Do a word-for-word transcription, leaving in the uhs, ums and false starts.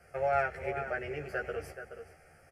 bahwa kehidupan ini bisa terus, bisa terus.